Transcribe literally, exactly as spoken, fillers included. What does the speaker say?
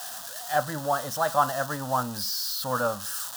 everyone, it's like on everyone's sort of